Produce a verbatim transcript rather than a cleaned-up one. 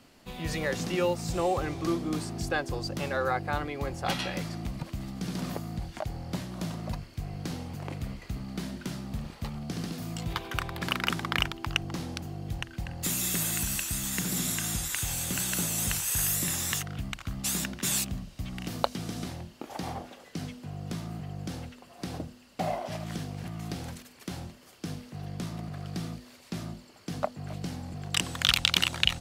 using our steel, snow, and Blue Goose stencils and our Rockonomy windsock bags.